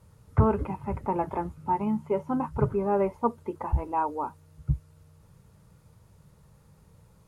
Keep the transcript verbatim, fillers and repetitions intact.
factor que afecta a la transparencia son las propiedades ópticas del agua.